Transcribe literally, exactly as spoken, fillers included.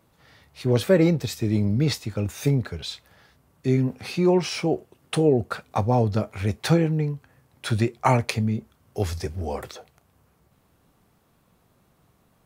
He was very interested in mystical thinkers, and he also talked about the returning to the alchemy of the word.